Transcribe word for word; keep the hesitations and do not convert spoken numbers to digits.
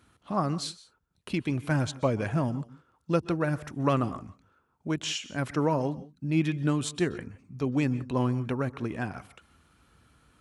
Hans, keeping fast by the helm, let the raft run on, which, after all, needed no steering, the wind blowing directly aft.